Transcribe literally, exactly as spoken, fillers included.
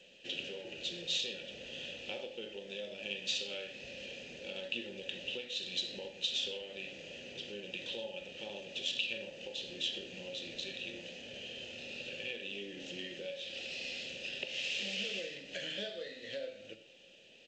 involved in the Senate. Other people, on the other hand, say, uh, given the complexities of modern society, has been in decline. The Parliament just cannot possibly scrutinise the executive. How do you view that? Well, have we, have we had